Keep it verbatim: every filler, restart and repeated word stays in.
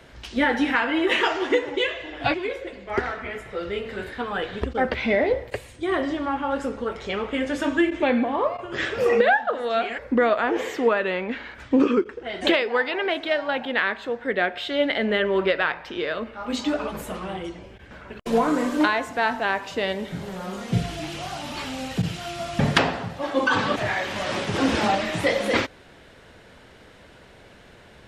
Yeah, do you have any of that with you? Okay. Can we just borrow our parents' clothing? Because it's kind of like, we could like... Our parents? Yeah, does your mom have like some cool like camo pants or something? My mom? No! Bro, I'm sweating. Look. Okay, we're gonna make it like an actual production and then we'll get back to you. We should do it outside. Like, warm, isn't it? Ice bath action. Oh, sit, sit.